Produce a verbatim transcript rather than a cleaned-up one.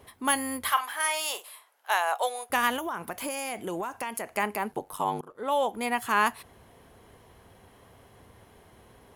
มันทำให้เอ่อองค์การระหว่างประเทศหรือว่าการจัดการการปกครองโลกเนี่ยนะคะ